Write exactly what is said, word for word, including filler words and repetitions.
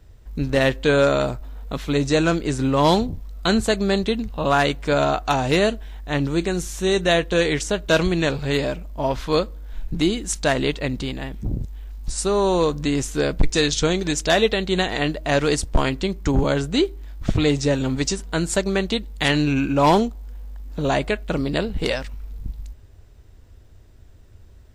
that uh, flagellum is long, unsegmented like uh, a hair, and we can say that uh, it's a terminal hair of uh, the stylet antennae. So this uh, picture is showing the stylet antenna and arrow is pointing towards the flagellum, which is unsegmented and long like a terminal hair.